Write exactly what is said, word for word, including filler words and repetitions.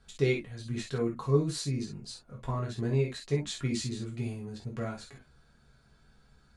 state has bestowed closed seasons upon as many extinct species of game as Nebraska.